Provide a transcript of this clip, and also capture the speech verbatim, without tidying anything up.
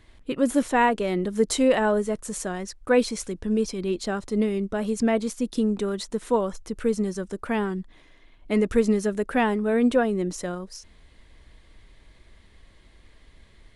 It was the fag end of the two hours' exercise graciously permitted each afternoon by His Majesty King George the Fourth to prisoners of the Crown, and the prisoners of the Crown were enjoying themselves.